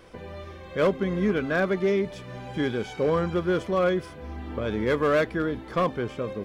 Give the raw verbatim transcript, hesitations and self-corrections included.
helping you to navigate through the storms of this life by the ever-accurate compass of the